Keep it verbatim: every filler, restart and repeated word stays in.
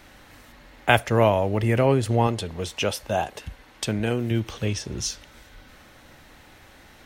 After all, what he had always wanted was just that, to know new places.